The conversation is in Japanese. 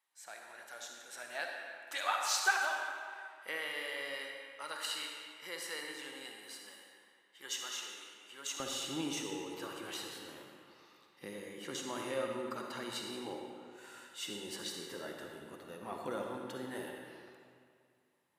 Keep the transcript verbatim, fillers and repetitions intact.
最後まで楽しんでくださいね。ではスタート。えー、私へいせいにじゅうにねんにですね、広島市広島市民賞をいただきましてですね、えー、広島平和文化大使にも就任させていただいたということで、まあこれは本当にね、